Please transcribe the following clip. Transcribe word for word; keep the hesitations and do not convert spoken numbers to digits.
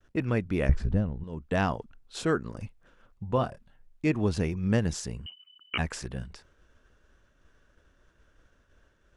It might be accidental, no doubt, certainly, but it was a menacing accident.